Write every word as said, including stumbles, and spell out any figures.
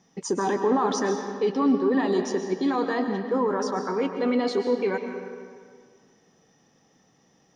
Et seda regulaarselt, ei tundu üleliigsete kilode ning kõhurasvaga võitlemine sugugi väga.